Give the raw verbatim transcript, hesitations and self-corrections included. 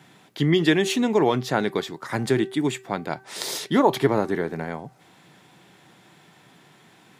김민재는 쉬는 걸 원치 않을 것이고 간절히 뛰고 싶어한다. 이걸 어떻게 받아들여야 되나요?